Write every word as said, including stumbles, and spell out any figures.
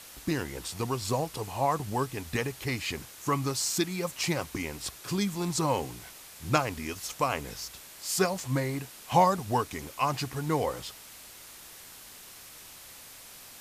Experience the result of hard work and dedication from the City of Champions, Cleveland's own, ninetieth's finest, self-made, hard-working entrepreneurs